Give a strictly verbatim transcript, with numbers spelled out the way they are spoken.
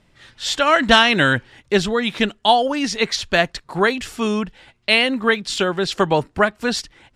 Star Diner is where you can always expect great food and great service for both breakfast